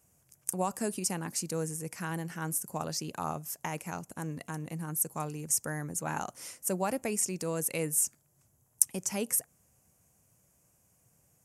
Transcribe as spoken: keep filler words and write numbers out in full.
what Co Q ten actually does is it can enhance the quality of egg health and, and enhance the quality of sperm as well. So what it basically does is it takes